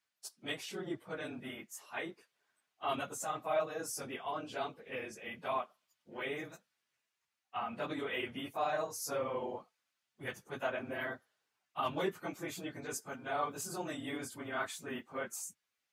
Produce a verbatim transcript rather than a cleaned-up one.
make sure you put in the type um, that the sound file is. So the on jump is a .wave um, W A V file, so we have to put that in there. Um, wait for completion, you can just put no. This is only used when you actually put